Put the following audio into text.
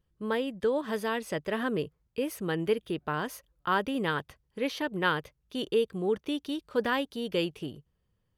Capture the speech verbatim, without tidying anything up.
मई दो हज़ार सत्रह में इस मंदिर के पास आदिनाथ, ऋषभनाथ की एक मूर्ति की खुदाई की गई थी।